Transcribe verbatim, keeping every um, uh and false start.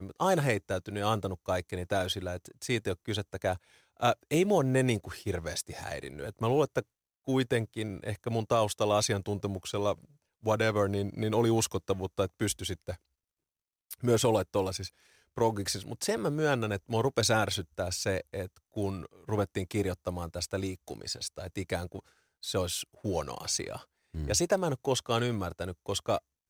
aina heittäytynyt ja antanut kaikkeni täysillä, että siitä ei ole kysettäkään. Ää, ei mua ne niin kuin hirveästi häirinnyt. Et mä luulen, että kuitenkin ehkä mun taustalla asiantuntemuksella whatever, niin, niin oli uskottavuutta, että pystyi sitten myös olemaan tuollaisissa progiksissa. Mutta sen mä myönnän, että mua rupesi ärsyttää se, että kun ruvettiin kirjoittamaan tästä liikkumisesta, että ikään kuin se olisi huono asia. Mm. Ja sitä mä en ole koskaan ymmärtänyt, koska